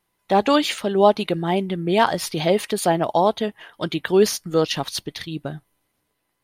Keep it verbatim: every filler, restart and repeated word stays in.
Dadurch verlor die Gemeinde mehr als die Hälfte seiner Orte und die größten Wirtschaftsbetriebe.